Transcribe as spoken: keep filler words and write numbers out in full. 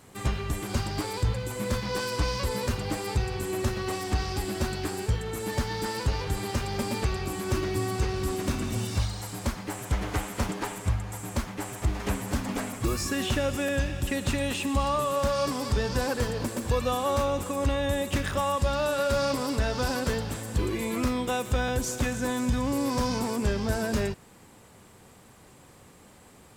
دو سه شبه که چشمانو به دره، خدا کنه که خوابم نبره، تو این قفس که زندون منه.